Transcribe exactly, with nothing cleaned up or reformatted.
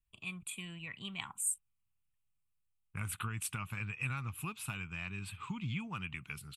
into your emails. That's great stuff. And and on the flip side of that is, who do you want to do business